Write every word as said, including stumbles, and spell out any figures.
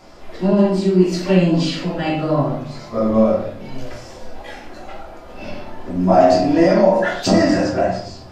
Mon Dieu is French for my God. For God. Yes. In the mighty name of Jesus Christ.